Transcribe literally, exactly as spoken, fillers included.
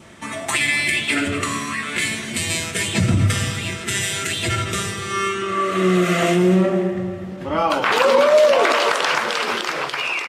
Bravo.